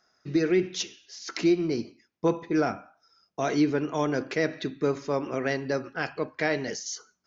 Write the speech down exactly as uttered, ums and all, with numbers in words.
Be rich, skinny, popular, or even own a cape to perform a random act of kindness.